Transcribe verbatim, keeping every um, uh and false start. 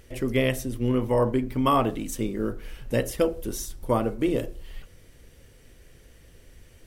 Natural gas is one of our big commodities here. That's helped us quite a bit.